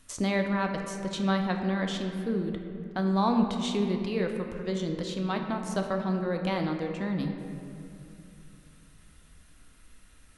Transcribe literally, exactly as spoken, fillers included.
snared rabbits that she might have nourishing food, and longed to shoot a deer for provision that she might not suffer hunger again on their journey.